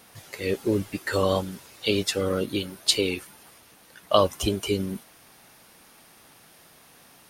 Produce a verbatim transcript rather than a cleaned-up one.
He would become editor-in-chief of Tintin.